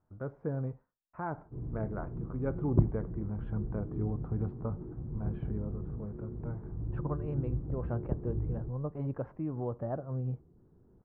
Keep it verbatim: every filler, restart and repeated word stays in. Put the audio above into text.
beszélni. Hát, meglátjuk. Ugye a True Detective-nek sem tett jót, hogy azt a első évadot folytatták. És akkor én még gyorsan kettő címet mondok. Egyik a Stillwater, ami